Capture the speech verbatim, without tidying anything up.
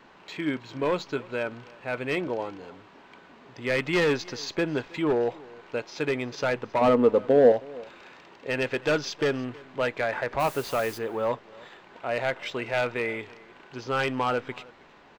tubes, most of them have an angle on them. The idea is to spin the fuel that's sitting inside the bottom of the bowl, and if it does spin like I hypothesize it will, I actually have a design modification